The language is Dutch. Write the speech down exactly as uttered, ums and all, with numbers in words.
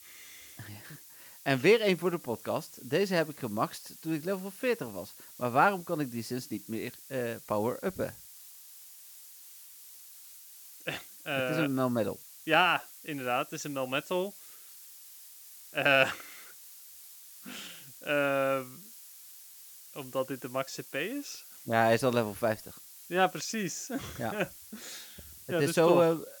En weer één voor de podcast. Deze heb ik gemaxt toen ik level veertig was. Maar waarom kan ik die sinds niet meer uh, power-uppen? Uh, het is een Melmetal. Ja, inderdaad. Het is een Melmetal. Uh, uh, omdat dit de max C P is? Ja, hij is al level vijftig. Ja, precies. Ja. Het ja, is zo... Uh,